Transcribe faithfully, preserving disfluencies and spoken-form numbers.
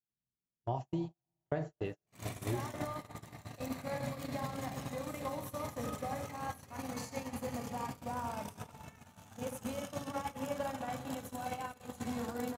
Marcy Francis McLean. Incredibly young, building all sorts of go-karts, funny machines in the backyard. This vehicle right here, though, making its way out into the arena.